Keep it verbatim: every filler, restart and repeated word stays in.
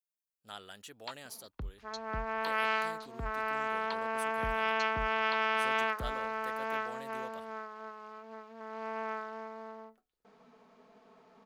नाल्लांचे बोंडे आसतात पळय, ते एकठांय करून तितूंत गडगडो कसो खेळटाले. जो जिखतालो तेका ते बोंडे दिवप आसले.